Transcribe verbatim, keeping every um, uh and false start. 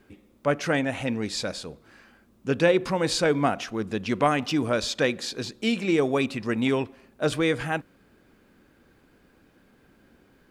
by trainer Henry Cecil. The day promised so much with the Dubai Dewhurst Stakes as eagerly awaited renewal as we have had